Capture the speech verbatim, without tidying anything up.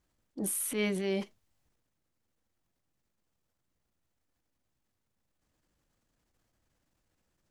Sí, sí.